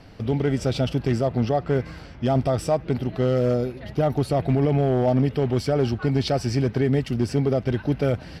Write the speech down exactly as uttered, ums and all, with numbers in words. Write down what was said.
Dumbrăvița și-am știut exact cum joacă, i-am taxat pentru că știam că o să acumulăm o anumită oboseală jucând în șase zile trei meciuri de sâmbătă trecută.